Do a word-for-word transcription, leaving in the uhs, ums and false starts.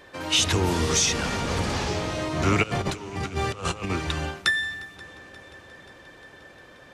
人を失うブラッド・オブ・バハムート。